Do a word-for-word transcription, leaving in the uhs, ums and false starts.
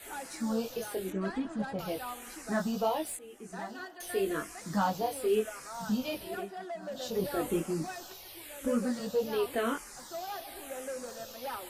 छुए इस समझौते के तहत रविवार से इजराइल सेना गाजा से धीरे धीरे शुरू कर देगी। पूर्व लेबर नेता